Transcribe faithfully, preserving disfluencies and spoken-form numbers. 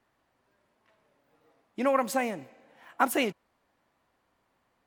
You know what I'm saying? I'm saying